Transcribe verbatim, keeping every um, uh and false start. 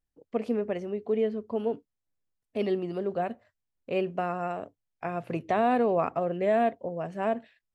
porque me parece muy curioso cómo en el mismo lugar él va a fritar o a hornear o a asar